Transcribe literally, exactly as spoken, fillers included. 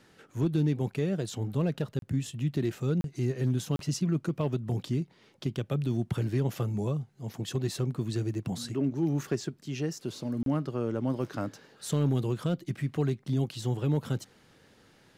Vos données bancaires, elles sont dans la carte à puce du téléphone et elles ne sont accessibles que par votre banquier qui est capable de vous prélever en fin de mois en fonction des sommes que vous avez dépensées. Donc vous, vous ferez ce petit geste sans le moindre, la moindre crainte ? Sans la moindre crainte. Et puis pour les clients qui sont vraiment craintifs,